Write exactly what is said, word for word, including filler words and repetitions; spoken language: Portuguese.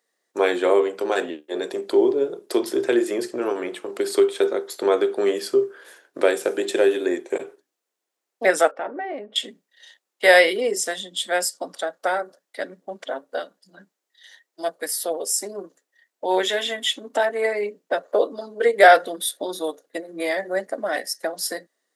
mais jovem tomaria, né? Tem toda, todos os detalhezinhos que normalmente uma pessoa que já está acostumada com isso vai saber tirar de letra. Exatamente. E aí, se a gente tivesse contratado, quero contratando, né? Uma pessoa assim, hoje a gente não estaria aí, tá todo mundo brigado uns com os outros, porque ninguém aguenta mais, que é um ser